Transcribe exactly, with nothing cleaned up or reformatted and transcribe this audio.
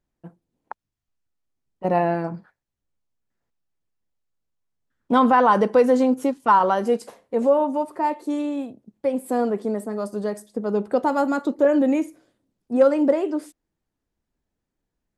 Era... Não, vai lá, depois a gente se fala. A gente... Eu vou, vou ficar aqui pensando aqui nesse negócio do Jack Stripador, porque eu tava matutando nisso e eu lembrei do